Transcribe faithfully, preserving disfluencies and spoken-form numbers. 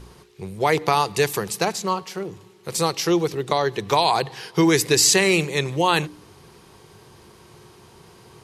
wipe out difference. That's not true. That's not true with regard to God, who is the same in one